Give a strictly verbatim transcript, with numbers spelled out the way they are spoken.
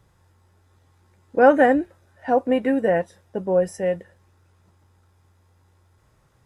"Well then, help me do that," the boy said.